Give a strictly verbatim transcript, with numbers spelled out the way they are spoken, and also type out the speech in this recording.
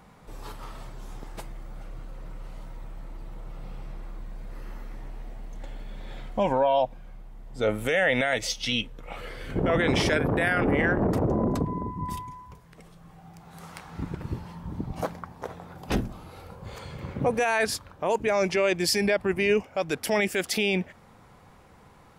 Overall, it's a very nice Jeep. I'll go ahead and shut it down here. Well guys, I hope y'all enjoyed this in-depth review of the twenty fifteen